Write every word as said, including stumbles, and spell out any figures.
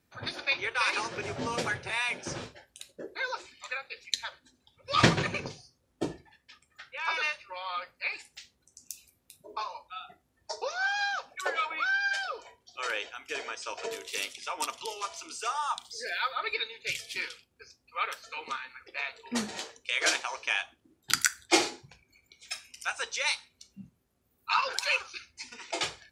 Participate. You're not helping. You blow up our tags. Hey, look. I'll get up this. You have. Whoa! Yeah, I'm just wrong. Hey. Oh. Uh, Woo! Here we go, baby. All right, I'm getting myself a new tank because I want to blow up some zombies. Yeah, I'm, I'm gonna get a new tank too. Because Gerardo stole mine like a bad boy. Okay, I got a Hellcat. That's a jet. Oh, jeez.